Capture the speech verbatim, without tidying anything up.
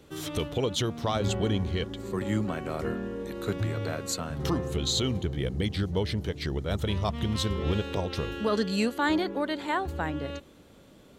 The Pulitzer Prize-winning hit. For you, my daughter, it could be a bad sign. Proof is soon to be a major motion picture with Anthony Hopkins and Gwyneth Paltrow. Well, did you find it or did Hal find it?